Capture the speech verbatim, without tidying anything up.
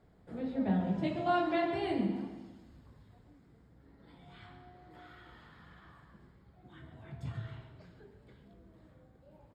Where's your belly? Take a long breath in.